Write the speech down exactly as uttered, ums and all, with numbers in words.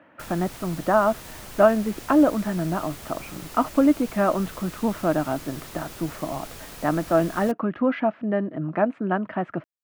Vernetzung bedarf, sollen sich alle untereinander austauschen. Auch Politiker und Kulturförderer sind dazu vor Ort. Damit sollen alle Kulturschaffenden im ganzen Landkreis gefördert